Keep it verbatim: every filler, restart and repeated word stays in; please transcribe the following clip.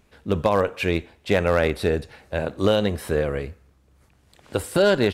laboratory-generated uh, learning theory. The third issue